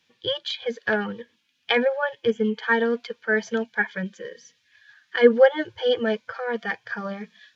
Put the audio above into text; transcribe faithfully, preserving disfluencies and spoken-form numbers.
Each his own. Everyone is entitled to personal preferences. I wouldn't paint my car that color